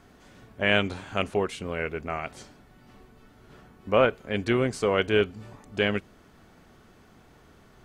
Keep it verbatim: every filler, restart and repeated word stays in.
And unfortunately I did not. But in doing so I did damage